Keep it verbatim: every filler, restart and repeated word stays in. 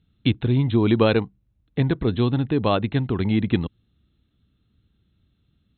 ഇത്രയും ജോലിഭാരം എന്റെ പ്രചോദനത്തെ ബാധിക്കാൻ തുടങ്ങിയിരിക്കുന്നു.